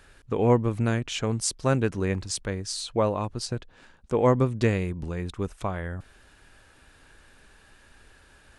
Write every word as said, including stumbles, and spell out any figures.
The orb of night shone splendidly into space, while opposite, the orb of day blazed with fire.